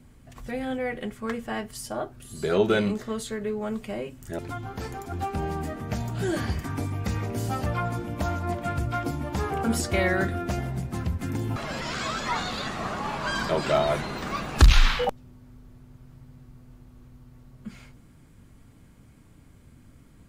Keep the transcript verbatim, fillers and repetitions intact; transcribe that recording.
three hundred forty-five subs. Building. Getting closer to one K. Yep. I'm scared. Oh God.